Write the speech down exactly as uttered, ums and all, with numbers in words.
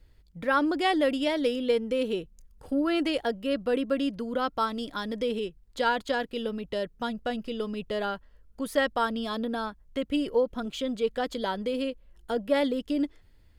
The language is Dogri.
ड्रम गै लड़ियै लेई लेंदे हे खूहें दे अग्गे बड़ी बड़ी दूरा पानी आह्न्नदे हे चार चार किलोमीटर पंज पंज किलोमीटरा कुसै पानी आह्न्ना ते फ्ही ओह् फंक्शन जेह्का चलांदे हे अग्गै लेकिन